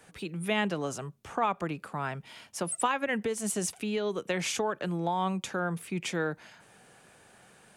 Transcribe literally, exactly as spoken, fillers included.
Pete, vandalism, property crime. So five hundred businesses feel that they're short in long-term future